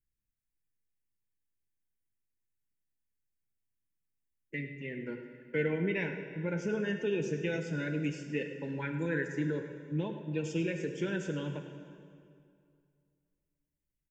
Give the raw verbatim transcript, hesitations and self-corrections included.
Entiendo. Pero mira, para ser honesto, yo sé que va a sonar dis- de- como algo del estilo, no, yo soy la excepción, eso no me